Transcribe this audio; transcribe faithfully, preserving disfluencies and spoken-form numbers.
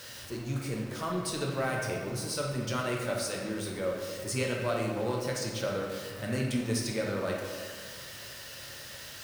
that you can come to the brag table. This is something John Acuff said years ago, is he had a buddy, we'll all text each other, and they do this together, like,